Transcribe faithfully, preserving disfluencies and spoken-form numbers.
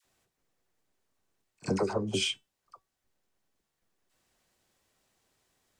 انت تحبش